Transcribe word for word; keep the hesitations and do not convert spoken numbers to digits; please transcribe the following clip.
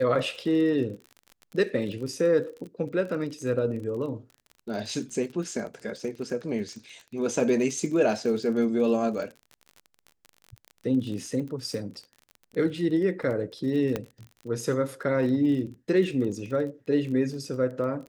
Eu acho que depende. Você é tipo, completamente zerado em violão? Ah, cem por cento, cara, cem por cento mesmo. Assim. Não vou saber nem segurar se eu ver o violão agora. Entendi, cem por cento. Eu diria, cara, que você vai ficar aí três meses, vai? Três meses você vai estar